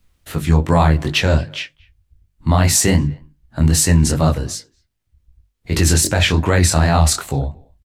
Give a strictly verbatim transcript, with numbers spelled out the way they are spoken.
of your bride the Church, my sin and the sins of others. It is a special grace I ask for,